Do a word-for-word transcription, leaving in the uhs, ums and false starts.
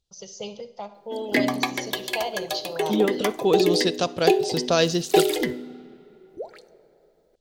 Você sempre tá com um exercício diferente lá. E outra coisa, você tá, pra... você tá exercitando